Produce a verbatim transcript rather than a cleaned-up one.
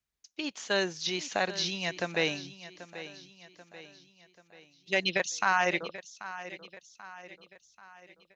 Pizzas de sardinha também. De aniversário.